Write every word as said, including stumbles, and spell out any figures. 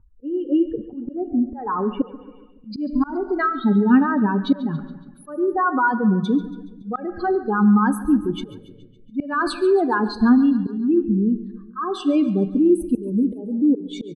એ એક કુદરતી તળાવ છે જે ભારતના હરિયાણા રાજ્યના ફરીદાબાદ નજીક બડખલ ગામમાં સ્થિત છે, જે રાષ્ટ્રીય રાજધાની દિલ્હીથી આશરે બત્રીસ કિલોમીટર દૂર છે.